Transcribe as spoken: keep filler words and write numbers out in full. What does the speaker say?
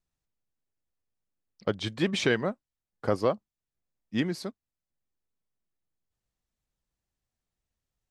Ha, ciddi bir şey mi? Kaza. İyi misin?